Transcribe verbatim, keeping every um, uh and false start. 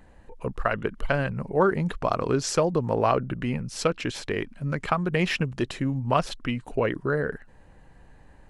A private pen or ink bottle is seldom allowed to be in such a state, and the combination of the two must be quite rare.